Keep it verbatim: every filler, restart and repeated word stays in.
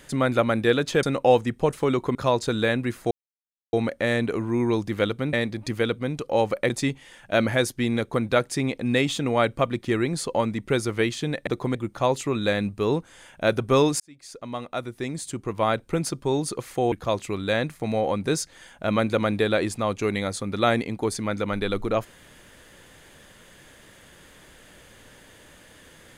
Mandla Mandela, chairman of the Portfolio Committee on Culture, Land Reform and Rural Development and Development of Equity, um, has been conducting nationwide public hearings on the preservation of the Agricultural Land Bill. Uh, the bill seeks, among other things, to provide principles for agricultural land. For more on this, uh, Mandla Mandela is now joining us on the line. Inkosi Mandla Mandela, good afternoon.